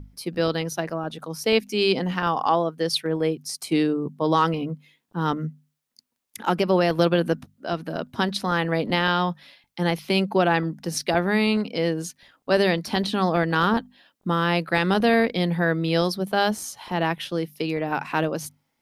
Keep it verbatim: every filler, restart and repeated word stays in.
to building psychological safety and how all of this relates to belonging. Um, I'll give away a little bit of the of the punchline right now. And I think what I'm discovering is, whether intentional or not, my grandmother in her meals with us had actually figured out how to